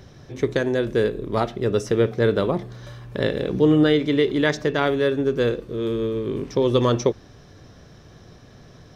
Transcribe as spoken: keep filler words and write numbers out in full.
Kökenleri de var ya da sebepleri de var. Bununla ilgili ilaç tedavilerinde de çoğu zaman çok